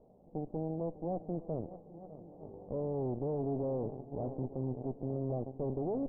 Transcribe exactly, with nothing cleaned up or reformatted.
Switching in West Washington. Oh, there we go. Washington is switching in left. So the way